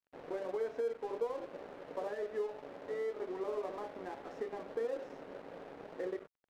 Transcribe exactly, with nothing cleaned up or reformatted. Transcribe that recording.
Bueno, voy a hacer el cordón. Para ello he regulado la máquina a cien amperes. El